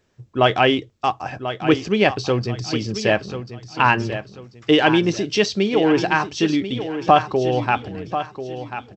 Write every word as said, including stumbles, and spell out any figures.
Like I, uh, like we're three episodes into season seven, and I mean, is it just me, or is it absolutely fuck all happening? Fuck all happening.